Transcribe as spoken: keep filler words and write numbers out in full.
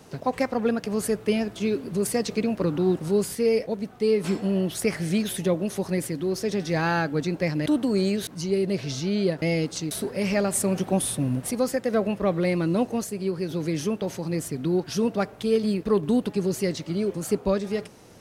Qualquer problema que você tenha de você adquirir um produto, você obteve um serviço de algum fornecedor, seja de água, de internet, tudo isso, de energia, isso é relação de consumo. Se você teve algum problema, não conseguiu resolver junto ao fornecedor, junto àquele produto que você adquiriu, você pode vir aqui